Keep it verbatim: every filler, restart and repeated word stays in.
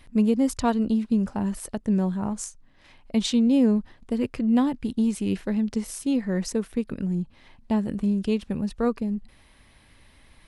McGinnis taught an evening class at the mill house, and she knew that it could not be easy for him to see her so frequently now that the engagement was broken.